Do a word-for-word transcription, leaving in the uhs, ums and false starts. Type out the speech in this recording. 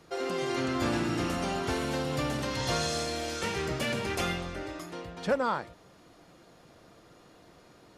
Tonight,